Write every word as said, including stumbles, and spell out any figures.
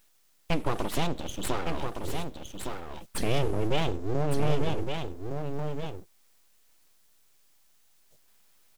En cuatrocientos usado. En cuatrocientos usado. Sí, muy bien, muy, muy bien, bien, muy, muy bien.